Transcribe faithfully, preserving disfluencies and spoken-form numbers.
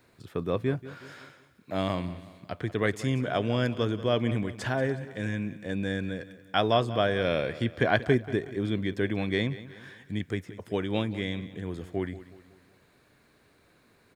Was it Philadelphia? Um, I picked the right team. I won. Blah blah blah. Me and him were tied, and then and then I lost by. Uh, he I picked. The, it was gonna be a thirty-one game, and he played a forty-one game, and it was a forty.